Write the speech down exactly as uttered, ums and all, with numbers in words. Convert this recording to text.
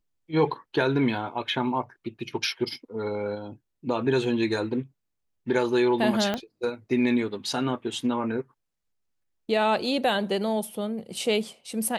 Yok, geldim ya. Akşam artık bitti çok şükür. Ee, daha biraz önce geldim. Biraz da Hı yoruldum hı. açıkçası. Dinleniyordum. Sen ne yapıyorsun? Ne var ne yok? Ya iyi bende ne olsun. Şey, şimdi sen